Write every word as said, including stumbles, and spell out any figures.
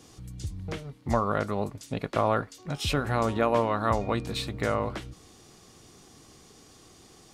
More red will make it duller. Not sure how yellow or how white this should go.